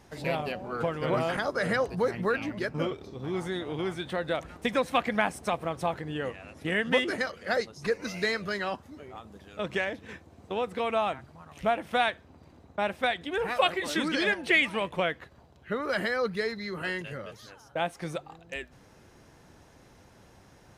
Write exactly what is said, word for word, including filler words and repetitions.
What, how the hell? Where, where'd you get those? Who, who's in, who's in charge of? Take those fucking masks off when I'm talking to you. Yeah, you hear me? What the hell? Hey, get this damn thing off. Okay. So what's going on? Matter of fact, matter of fact, give me the how, fucking shoes. Give me them chains real quick. Who the hell gave you handcuffs? That's because it.